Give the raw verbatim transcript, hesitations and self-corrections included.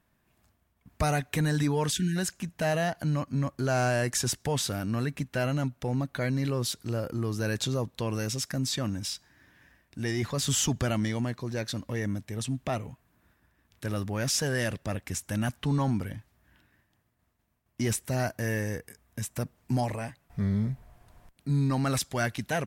para que en el divorcio no les quitara, no, no, la ex esposa, no le quitaran a Paul McCartney los, la, los derechos de autor de esas canciones, le dijo a su súper amigo Michael Jackson, oye, me tiras un paro, te las voy a ceder para que estén a tu nombre. Y esta, eh, esta morra mm. no me las pueda quitar,